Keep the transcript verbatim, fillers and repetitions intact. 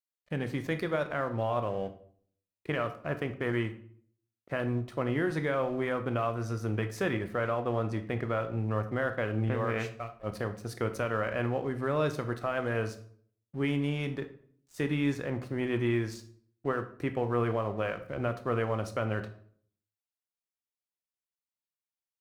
And if you think about our model, you know, I think maybe ten, twenty years ago, we opened offices in big cities, right? All the ones you think about in North America, in New York, mm-hmm. Chicago, San Francisco, et cetera. And what we've realized over time is we need cities and communities where people really want to live, and that's where they want to spend their time.